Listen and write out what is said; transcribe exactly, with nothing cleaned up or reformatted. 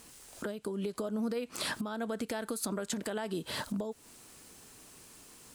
रहेको उल्लेख गर्नुहुँदै मानव अधिकारको संरक्षणका लागि बहु